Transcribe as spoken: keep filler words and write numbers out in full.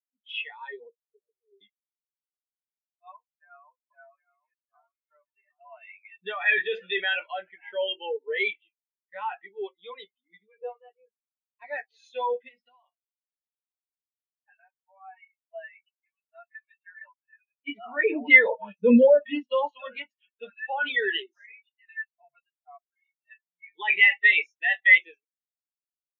child. Oh, no, no, no, it's incredibly annoying. No, it was just the amount of uncontrollable rage. God, people, you know how many views you would have that, dude? I got so pissed off. And that's why, like, it was not good material, dude. It's uh, great material. The more pissed off someone gets, the funnier it is. Rage, it is over the top rage. Like that face. That face is